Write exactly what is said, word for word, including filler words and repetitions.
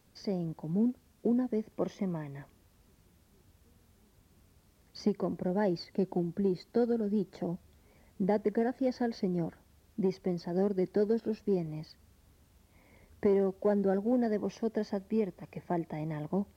en común una vez por semana. Si comprobáis que cumplís todo lo dicho, dad gracias al Señor, dispensador de todos los bienes. Pero cuando alguna de vosotras advierta que falta en algo,